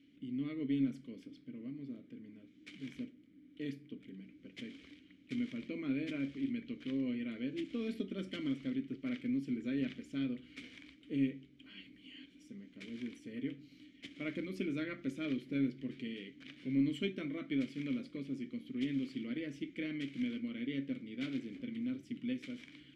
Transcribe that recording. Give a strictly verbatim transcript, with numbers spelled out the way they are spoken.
y no hago bien las cosas, pero vamos a terminar de hacer esto primero. Perfecto. Que me faltó madera y me tocó ir a ver. Y todo esto tras cámaras, cabritas, para que no se les haya pesado. Eh, ay, mierda, se me acabó de serio. Para que no se les haga pesado a ustedes, porque como no soy tan rápido haciendo las cosas y construyendo, si lo haría así, créanme que me demoraría eternidades en terminar simplezas